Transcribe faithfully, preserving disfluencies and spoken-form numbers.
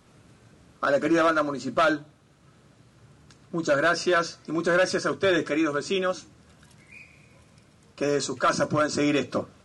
a la querida banda municipal, muchas gracias, y muchas gracias a ustedes, queridos vecinos, que desde sus casas pueden seguir esto.